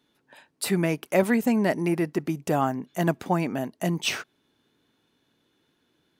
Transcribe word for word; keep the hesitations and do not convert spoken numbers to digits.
to make everything that needed to be done, an appointment, and tr-